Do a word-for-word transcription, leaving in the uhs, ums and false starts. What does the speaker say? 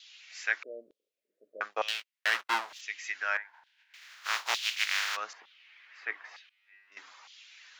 second September nineteen sixty nine, was six fifteen.